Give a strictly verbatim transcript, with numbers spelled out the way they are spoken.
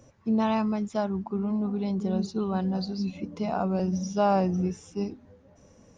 Intara y'Amajyaruguru n'Uburengerazuba nazo zifite abazaziserukira.